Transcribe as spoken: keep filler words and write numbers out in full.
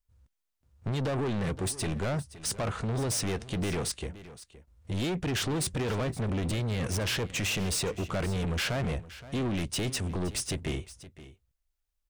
Недовольная пустельга вспорхнула с ветки березки. Ей пришлось прервать наблюдение за шепчущимися у корней мышами и улететь вглубь степей.